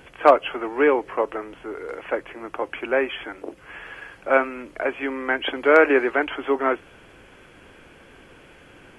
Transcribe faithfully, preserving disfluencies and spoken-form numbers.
touch with the real problems uh, affecting the population. Um, as you mentioned earlier, the event was organized